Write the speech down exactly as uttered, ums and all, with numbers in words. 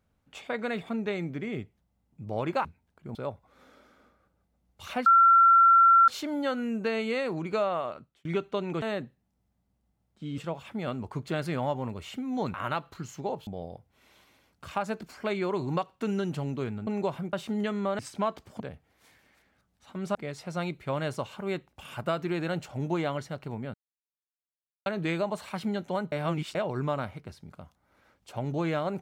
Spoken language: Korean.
최근에 현대인들이 머리가 그리고요. 팔십 년대에 우리가 즐겼던 것에 이라고 하면 뭐 극장에서 영화 보는 거, 신문 안 아플 수가 없어. 뭐 카세트 플레이어로 음악 듣는 정도였는데 과 한 십 년 만에 스마트폰에 삼, 사 개 세상이 변해서 하루에 받아들여야 되는 정보의 양을 생각해 보면 뇌가 뭐 사십 년 동안 배우니 얼마나 했겠습니까? 정보의 양은